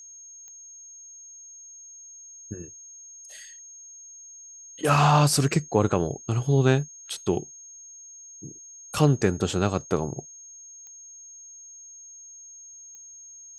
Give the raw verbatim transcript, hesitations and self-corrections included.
うん。いやー、それ結構あるかも。なるほどね。ちょっと、観点としてはなかったかも。